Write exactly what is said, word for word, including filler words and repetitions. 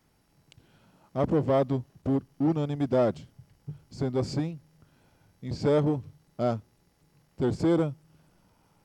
Aprovado por unanimidade. Sendo assim, encerro a terceira